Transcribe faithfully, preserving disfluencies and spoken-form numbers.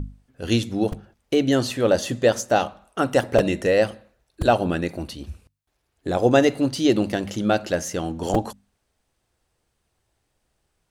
Richebourg et bien sûr la superstar interplanétaire, la Romanée-Conti. La Romanée-Conti est donc un climat classé en grand cru.